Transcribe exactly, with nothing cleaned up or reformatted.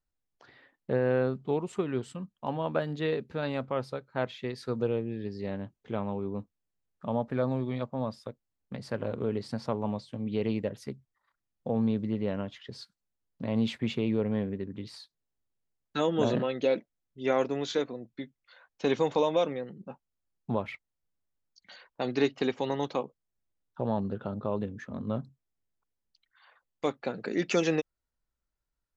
Ee, doğru söylüyorsun ama bence plan yaparsak her şeyi sığdırabiliriz yani plana uygun. Ama plana uygun yapamazsak mesela öylesine sallamasyon bir yere gidersek olmayabilir yani açıkçası. Yani hiçbir şeyi görmeyebiliriz. Tamam, o Yani zaman gel yardımımızı şey yapalım. Bir telefon falan var mı yanında? var. Tamam, direkt telefona not al. Tamamdır kanka, alıyorum şu anda. Bak kanka, ilk önce